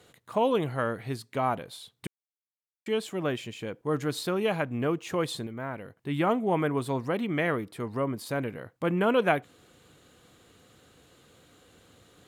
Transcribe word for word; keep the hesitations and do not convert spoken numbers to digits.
calling her his goddess. Relationship where Drasilia had no choice in the matter. The young woman was already married to a Roman senator, but none of that